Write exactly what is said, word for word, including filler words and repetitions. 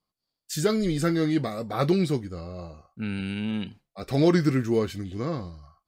지장님 이상형이 마, 마동석이다. 음. 아, 덩어리들을 좋아하시는구나.